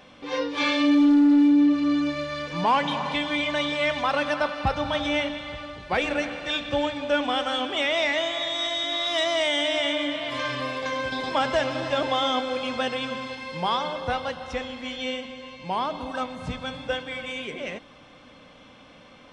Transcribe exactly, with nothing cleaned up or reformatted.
மாணிக்க வீணையே மரகத பதுமையே வைரத்தில் தோய்ந்த மனமே மதங்க மாமுனிவரின் மாதவ செல்வியே மாதுளம் சிவந்த விழியே